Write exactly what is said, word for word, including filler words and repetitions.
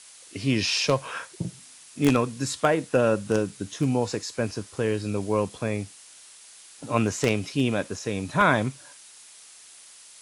he's show, you know, despite the, the, the two most expensive players in the world playing on the same team at the same time,